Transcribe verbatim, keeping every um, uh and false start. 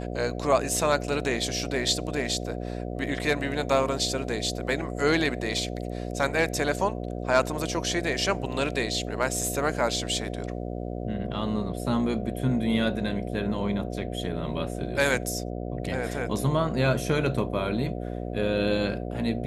e, kural, insan hakları değişti, şu değişti, bu değişti. Bir, ülkelerin birbirine davranışları değişti. Benim öyle bir değişiklik. Sen evet telefon hayatımızda çok şey değişiyor ama bunları değişmiyor. Ben sisteme karşı bir şey diyorum. Hı, anladım. Sen böyle bütün dünya dinamiklerini oynatacak bir şeyden bahsediyorsun. Evet. Okay. Evet, evet. O zaman ya şöyle toparlayayım. Ee, hani